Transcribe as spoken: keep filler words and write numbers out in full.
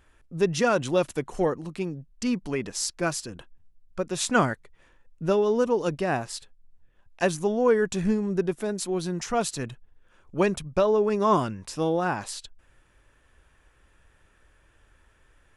The judge left the court looking deeply disgusted, but the Snark, though a little aghast, as the lawyer to whom the defense was entrusted went bellowing on to the last.